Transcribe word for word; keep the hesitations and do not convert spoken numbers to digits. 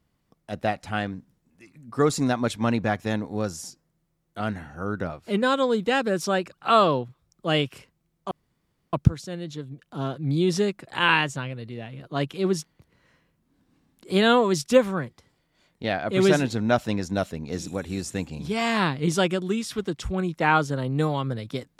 at that time. Grossing that much money back then was unheard of. And not only that, but it's like, oh, like a, a percentage of uh, music. Ah, it's not going to do that yet. Like it was, you know, it was different. Yeah, a percentage was, of nothing is nothing is what he was thinking. Yeah, he's like, at least with the twenty thousand, I know I'm going to get